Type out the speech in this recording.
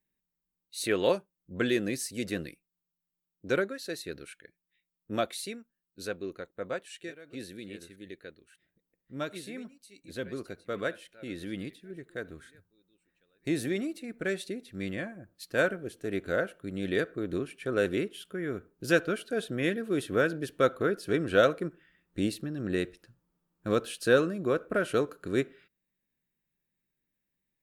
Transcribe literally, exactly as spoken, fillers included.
Село, блины съедены. Дорогой соседушка, Максим забыл, как по батюшке, извините великодушно. Максим забыл, как по батюшке, извините великодушно. Извините и простите меня, старого старикашку, нелепую душу человеческую, за то, что осмеливаюсь вас беспокоить своим жалким письменным лепетом. Вот уж целый год прошел, как вы